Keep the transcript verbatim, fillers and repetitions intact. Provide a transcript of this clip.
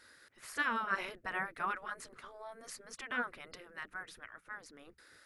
If so, I had better go at once and call on this Mister Donkin to whom the advertisement refers me.